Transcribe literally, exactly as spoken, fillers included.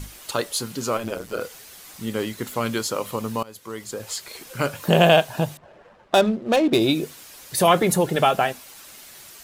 types of designer that, you know, you could find yourself on a Myers-Briggs-esque. um, maybe. So I've been talking about that